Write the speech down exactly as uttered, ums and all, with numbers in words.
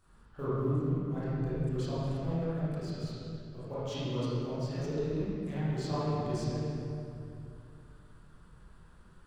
Her mood might have been for some finer emphasis of what she was at once hesitating and deciding to say.